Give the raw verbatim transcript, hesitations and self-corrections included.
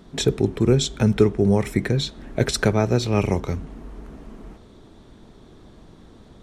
Sepultures antropomòrfiques excavades a la roca.